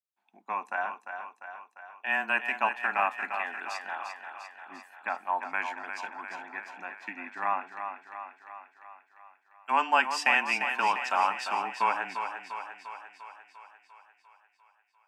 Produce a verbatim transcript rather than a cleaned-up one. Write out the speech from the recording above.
We'll go with that. And I think I'll turn off the canvas now. We've gotten all the measurements that we're going to get from that two D drawing. No one likes sanding fillets on, so we'll go ahead and